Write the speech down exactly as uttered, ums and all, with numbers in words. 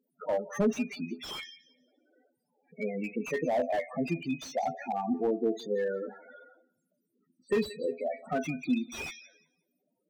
called Crunchy Peach, and you can check it out at crunchy peach dot com or go to their Facebook at Crunchy Peach